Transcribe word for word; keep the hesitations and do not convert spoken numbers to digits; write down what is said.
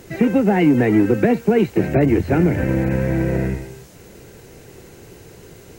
Super Value Menu, the best place to spend your summer.